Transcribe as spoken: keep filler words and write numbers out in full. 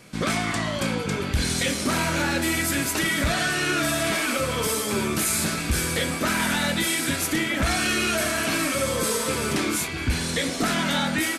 Oh, im Paradies ist die Hölle los. Im Paradies ist die Hölle los. Im Paradies